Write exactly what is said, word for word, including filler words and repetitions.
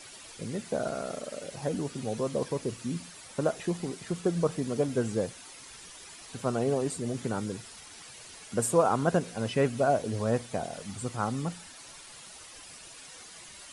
ان انت حلو في الموضوع ده وشاطر فيه، فلا شوف شوف تكبر في المجال ده ازاي، شوف انا ايه ناقصني ممكن اعمله. بس هو عامة انا شايف بقى الهوايات ك- بصفة عامة